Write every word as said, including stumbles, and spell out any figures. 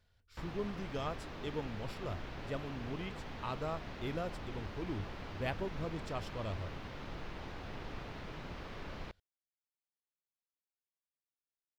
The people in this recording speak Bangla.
সুগন্ধি গাছ এবং মশলা যেমন মরিচ, আদা, এলাচ এবং হলুদ ব্যাপকভাবে চাষ করা হয়।